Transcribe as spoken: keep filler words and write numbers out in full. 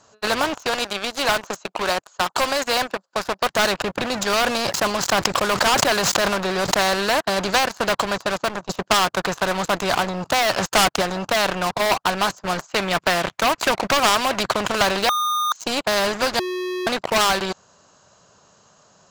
delle mansioni di vigilanza e sicurezza. Come esempio posso portare che i primi giorni siamo stati collocati all'esterno degli hotel, eh, diverso da come c'era stato anticipato che saremmo stati, all'inter- stati all'interno o al massimo al semiaperto. Ci occupavamo di controllare gli accessi, eh, svolgendo quali